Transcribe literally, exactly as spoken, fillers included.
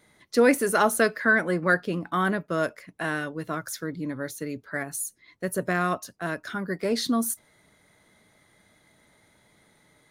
Joyce is also currently working on a book uh, with Oxford University Press that's about uh, congregational